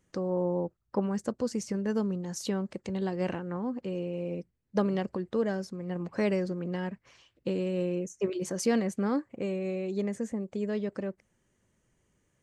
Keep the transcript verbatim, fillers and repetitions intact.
tanto como esta posición de dominación que tiene la guerra, ¿no? Eh, dominar culturas, dominar mujeres, dominar eh, civilizaciones, ¿no? Eh, y en ese sentido yo creo